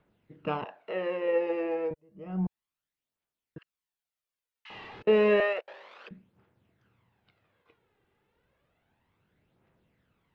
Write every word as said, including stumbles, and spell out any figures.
Aspetta, eh, vediamo. Eh,